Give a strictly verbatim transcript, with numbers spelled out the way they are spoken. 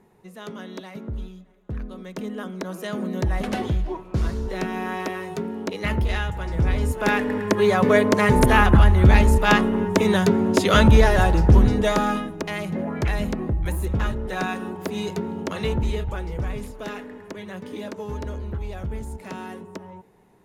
Is a man like me? I go make it long, no say who no like me. My dad, in a cap on the right spot. We a work non-stop on the right spot. You know, she want give her the bunda. Hey, hey, messy out that feel. Money be up on the right spot. We not care about nothing, we a risk call.